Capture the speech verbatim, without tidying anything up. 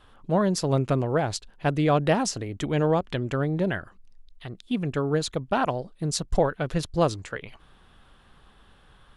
more insolent than the rest, had the audacity to interrupt him during dinner, and even to risk a battle in support of his pleasantry.